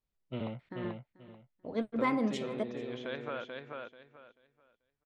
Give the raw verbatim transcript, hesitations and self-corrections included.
مم. ف... مم. وغير بقى طب ان انت المشاهدات. شايفة